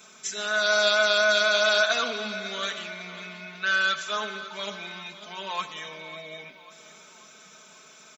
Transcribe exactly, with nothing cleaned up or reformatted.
نساءهم وإنا فوقهم قاهرون